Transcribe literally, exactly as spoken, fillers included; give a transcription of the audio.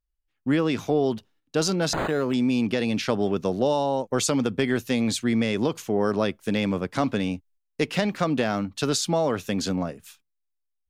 really hold doesn't necessarily mean getting in trouble with the law or some of the bigger things we may look for, like the name of a company. It can come down to the smaller things in life.